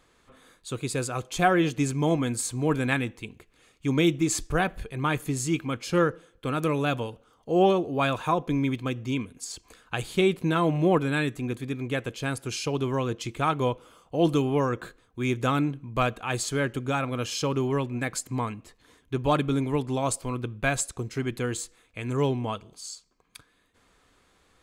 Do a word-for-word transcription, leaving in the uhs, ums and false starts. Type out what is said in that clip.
So he says, I'll cherish these moments more than anything. You made this prep and my physique mature to another level, all while helping me with my demons. I hate now more than anything that we didn't get a chance to show the world at Chicago all the work we've done, but I swear to God I'm gonna show the world next month. The bodybuilding world lost one of the best contributors and role models.